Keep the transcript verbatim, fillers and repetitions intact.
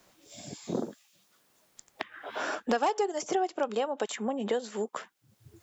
давай диагностировать проблему почему не идет звук